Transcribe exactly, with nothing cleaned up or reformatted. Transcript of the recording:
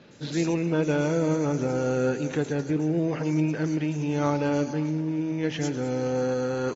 ينزل الملائكة بالروح من أمره على من يشاء